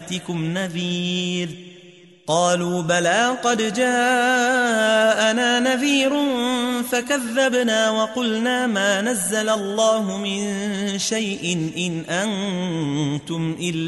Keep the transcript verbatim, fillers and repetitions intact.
يأتكم نذير قالوا بلى قد جاءنا نذير فكذبنا وقلنا ما نزل الله من شيء إن أنتم إلا